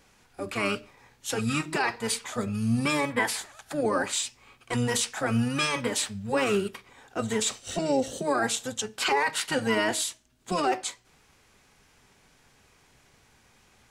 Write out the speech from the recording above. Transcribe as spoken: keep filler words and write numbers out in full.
Okay? So you've got this tremendous force and this tremendous weight of this whole horse that's attached to this foot.